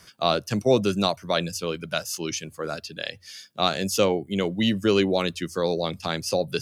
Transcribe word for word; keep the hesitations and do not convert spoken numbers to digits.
uh, temporal does not provide necessarily the best solution for that today. Uh, and so, you know, we really wanted to, for a long time, solve this